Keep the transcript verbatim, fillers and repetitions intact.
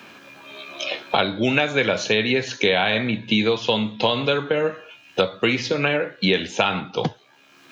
Algunas de las series que ha emitido son Thunderbird, The Prisoner y El Santo.